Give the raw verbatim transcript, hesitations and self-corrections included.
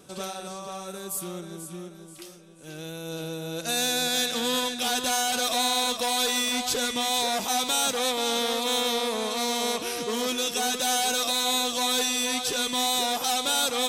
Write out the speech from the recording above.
بلا رسول اون قدر آقایی که ما همه رو اون قدر آقایی که ما همه رو